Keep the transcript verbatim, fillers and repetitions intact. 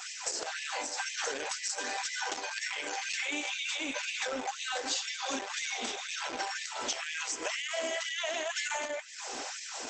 What you would be, just there.